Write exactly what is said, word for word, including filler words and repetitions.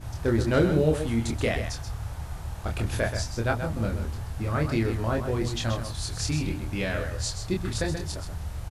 There is no more for you to get. I confess that at that moment, the idea of my boy's chance of succeeding with the heiress did present itself.